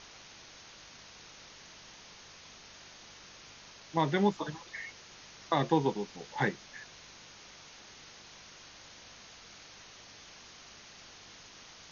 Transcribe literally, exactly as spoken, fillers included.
まあ、でもそれ、あ、どうぞどうぞ。はい。